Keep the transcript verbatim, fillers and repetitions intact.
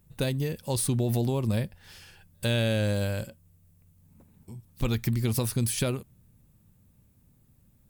tenha ou suba o valor, não é? Uh, para que a Microsoft, quando fechar